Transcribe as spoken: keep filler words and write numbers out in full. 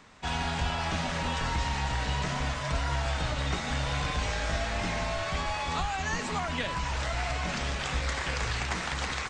Oh, it is working.